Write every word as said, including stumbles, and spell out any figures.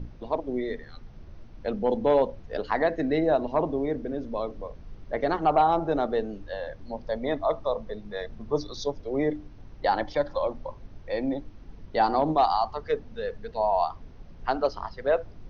الهاردوير، يعني البوردات، الحاجات اللي هي الهاردوير بنسبه اكبر. لكن احنا بقى عندنا بن مهتمين اكتر بالجزء السوفت وير يعني بشكل اكبر، فاهمني؟ يعني هم اعتقد بتوع هندسه حاسبات